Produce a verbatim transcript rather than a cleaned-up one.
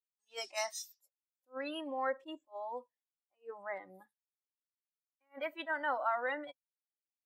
need to gift three more people a rim. And if you don't know, a rim is